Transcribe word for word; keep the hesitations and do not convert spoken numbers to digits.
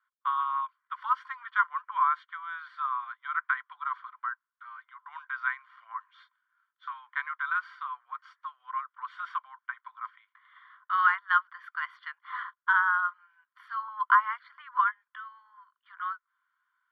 Uh, the first thing which I want to ask you is uh, you're a typographer, but uh, you don't design fonts. So, can you tell us uh, what's the overall process about typography? Oh, I love this question. Um, so I actually want to, you know,